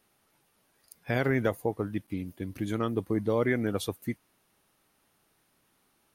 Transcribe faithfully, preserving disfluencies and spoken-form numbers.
Harry dà fuoco al dipinto, imprigionando poi Dorian nella soffitta